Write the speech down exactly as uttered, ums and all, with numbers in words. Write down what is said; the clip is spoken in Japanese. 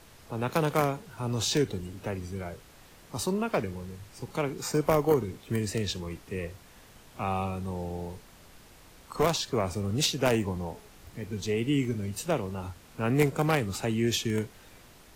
まあ、なかなかあのシュートに至りづらい。まあ、その中でもね、そこからスーパーゴール決める選手もいて、あの、詳しくはその西大吾の、えっと、J リーグのいつだろうな、何年か前の最優秀